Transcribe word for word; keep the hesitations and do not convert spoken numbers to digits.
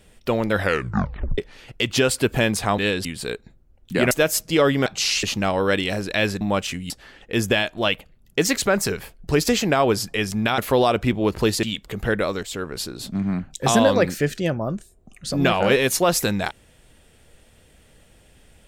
throwing their head. It, it just depends how it is you use it. Yeah. You know, that's the argument now already as as much you use is that like it's expensive. PlayStation Now is is not for a lot of people with PlayStation cheap compared to other services. Mm-hmm. Isn't um, it like fifty a month or something? No, like that? It's less than that.